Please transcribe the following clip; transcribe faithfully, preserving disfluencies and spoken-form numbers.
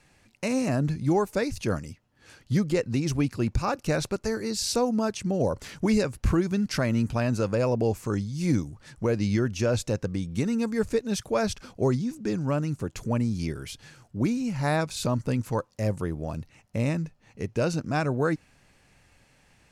and your faith journey. You get these weekly podcasts, but there is so much more. We have proven training plans available for you, whether you're just at the beginning of your fitness quest or you've been running for twenty years. We have something for everyone, and it doesn't matter where